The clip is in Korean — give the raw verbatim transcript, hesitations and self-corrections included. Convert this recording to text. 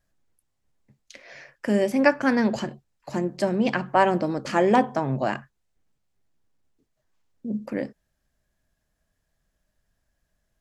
그 생각하는 관, 관점이 아빠랑 너무 달랐던 거야. 음, 그래.